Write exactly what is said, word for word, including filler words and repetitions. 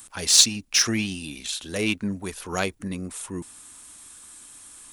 I see trees laden with ripening fruit.